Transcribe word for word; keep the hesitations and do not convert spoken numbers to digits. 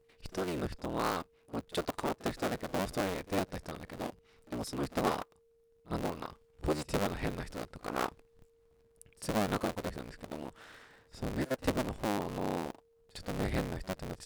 一人の人は、まあ、ちょっと変わってる人だけど、オーストラリアで出会った人なんだけど、でもその人は、なんだろうな、ポジティブな変な人だったから、すごい仲良くできたんですけども、そのネガティブの方の、ちょっとね、変な人ってめっちゃ